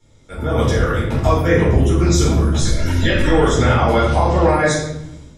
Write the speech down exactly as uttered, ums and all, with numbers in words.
Military available to consumers. Get yours now at authorized